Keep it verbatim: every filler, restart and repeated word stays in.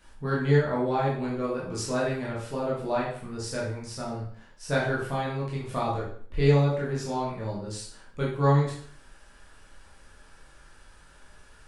where near a wide window that was letting in a flood of light from the setting sun, sat her fine-looking father, pale after his long illness, but growing